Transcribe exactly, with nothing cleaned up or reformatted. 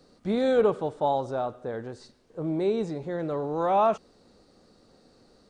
Beautiful falls out there, just amazing, hearing the rush